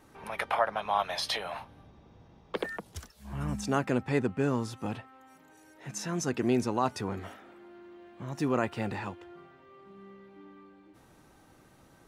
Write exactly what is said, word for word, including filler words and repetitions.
Like a part of my mom is, too. Well, it's not gonna pay the bills, but it sounds like it means a lot to him. I'll do what I can to help.